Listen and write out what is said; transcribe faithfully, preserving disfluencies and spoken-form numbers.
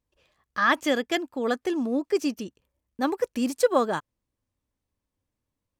ആ ചെറുക്കൻ കുളത്തിൽ മൂക്ക് ചീറ്റി. നമുക്ക് തിരിച്ചു പോകാ.